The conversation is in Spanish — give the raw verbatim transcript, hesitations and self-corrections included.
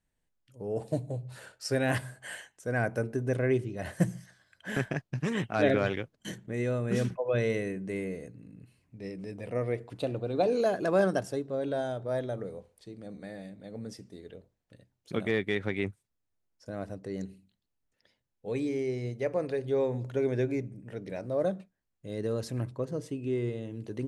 Oh, suena, suena bastante terrorífica. Algo, Claro, algo. me dio, me dio un poco de, de, de- de terror escucharlo, pero igual la, la voy a anotar, ¿sabes? Para verla, para verla luego. Sí, me, me, me convenciste, yo creo. Eh, Ok, suena, ok, Joaquín. suena bastante bien. Oye, ya pues Andrés, yo creo que me tengo que ir retirando ahora. Eh, tengo que hacer unas cosas, así que te